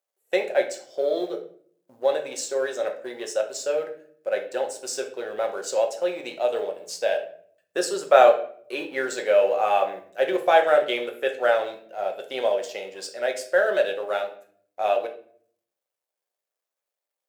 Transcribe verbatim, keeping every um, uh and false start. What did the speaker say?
think I told one of these stories on a previous episode, but I don't specifically remember, so I'll tell you the other one instead. This was about eight years ago. Um, I do a five-round game. The fifth round, uh, the theme always changes, and I experimented around uh, with